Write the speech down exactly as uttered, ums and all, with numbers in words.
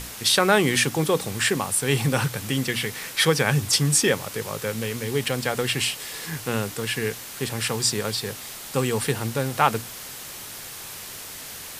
相当于是工作同事嘛，所以呢，肯定就是说起来很亲切嘛，对吧？对，每每位专家都是，嗯、呃，都是非常熟悉，而且都有非常大的